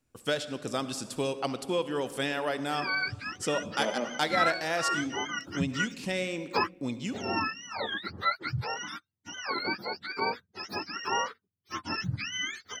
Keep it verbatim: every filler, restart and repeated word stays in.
professional because I'm just a twelve. I'm a twelve-year-old fan right now. So I, I gotta ask you, when you came, when you.